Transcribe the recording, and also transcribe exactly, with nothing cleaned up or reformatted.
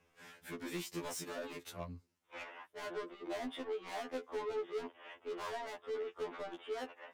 für Berichte, was Sie da erlebt haben? Also die Menschen, die hergekommen sind, die waren natürlich konfrontiert